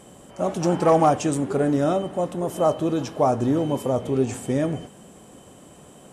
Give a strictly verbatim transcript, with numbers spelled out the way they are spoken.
tanto de um traumatismo craniano quanto uma fratura de quadril, uma fratura de fêmur.